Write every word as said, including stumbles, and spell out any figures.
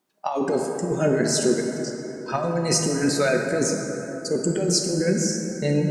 Out of two hundred students, how many students were present? So total students in